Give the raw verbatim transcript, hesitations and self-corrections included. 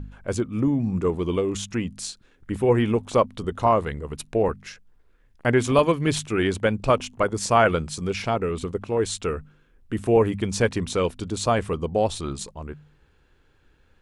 as it loomed over the low streets before he looks up to the carving of its porch. And his love of mystery has been touched by the silence and the shadows of the cloister before he can set himself to decipher the bosses on it.